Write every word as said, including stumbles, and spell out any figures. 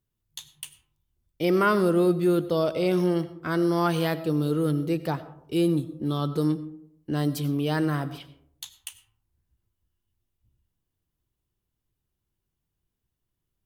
Emma nwere obi ụtọ ịhụ anụ ọhịa Cameroon dịka enyi na ọdụm na njem ya na-abịa.